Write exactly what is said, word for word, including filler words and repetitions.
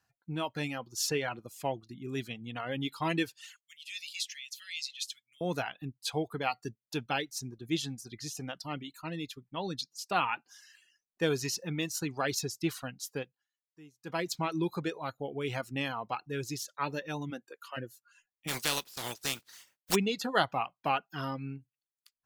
not being able to see out of the fog that you live in, you know, and you kind of, when you do the history, it's very easy just to ignore that and talk about the debates and the divisions that exist in that time, but you kind of need to acknowledge at the start there was this immensely racist difference, that these debates might look a bit like what we have now, but there was this other element that kind of envelops the whole thing. We need to wrap up, but um,